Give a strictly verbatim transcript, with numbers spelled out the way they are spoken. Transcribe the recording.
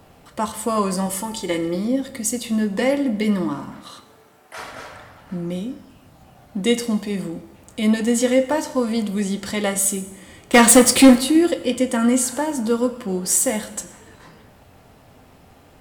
parfois aux enfants qui l'admirent, que c'est une belle baignoire. Mais détrompez-vous et ne désirez pas trop vite vous y prélasser, car cette sculpture était un espace de repos, certes,